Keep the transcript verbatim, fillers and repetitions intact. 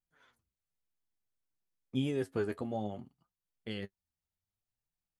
Y después de como eh,